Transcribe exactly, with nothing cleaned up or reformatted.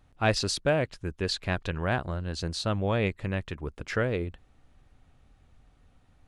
I suspect that this Captain Ratlin is in some way connected with the trade.